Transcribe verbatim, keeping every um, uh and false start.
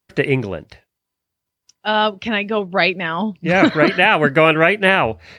to England? Uh, can I go right now? Yeah, right now. We're going right now.